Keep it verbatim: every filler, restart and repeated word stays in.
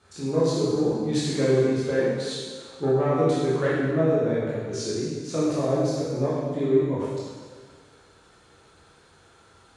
Lots of the poor used to go to these banks, or rather to the great mother bank of the city, sometimes, but not very often.